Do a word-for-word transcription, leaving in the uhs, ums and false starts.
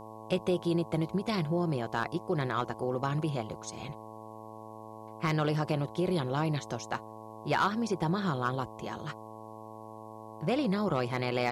ettei kiinnittänyt mitään huomiota ikkunan alta kuuluvaan vihellykseen. Hän oli hakenut kirjan lainastosta ja ahmi sitä mahallaan lattialla. Veli nauroi hänelle ja